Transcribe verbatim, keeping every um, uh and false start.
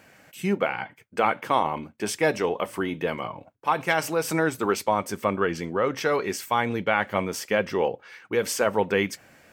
q back dot com to schedule a free demo. Podcast listeners, the Responsive Fundraising Roadshow is finally back on the schedule. We have several dates